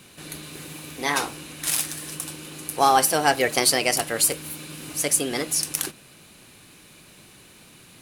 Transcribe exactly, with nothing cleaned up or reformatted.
Now, while I still have your attention, I guess after six, sixteen minutes.